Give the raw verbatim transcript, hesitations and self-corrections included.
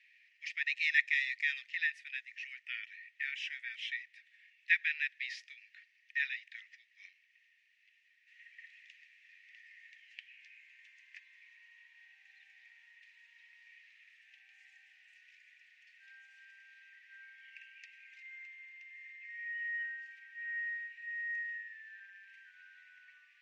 Most pedig énekeljük el a kilencvenedik Zsoltár első versét. Te benned bíztunk, elejétől fogva.